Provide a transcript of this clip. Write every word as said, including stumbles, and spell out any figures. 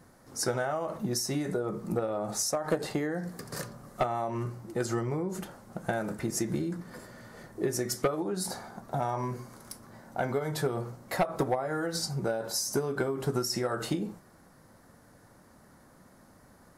So now you see the, the socket here um, is removed and the P C B is exposed. Um, I'm going to cut the wires that still go to the C R T.